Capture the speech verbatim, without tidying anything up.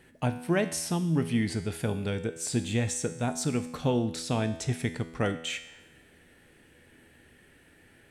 I've read some reviews of the film, though, that suggest that that sort of cold scientific approach